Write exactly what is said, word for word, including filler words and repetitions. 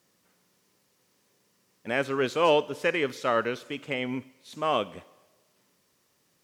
And as a result, the city of Sardis became smug.